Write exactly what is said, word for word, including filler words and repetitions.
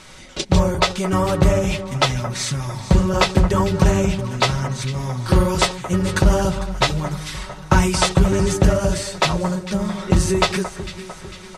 Working all day, and they always so. Pull up and don't play, and the line is long. Girls in the club, you wanna ice grilling his dust. I wanna know, is it cause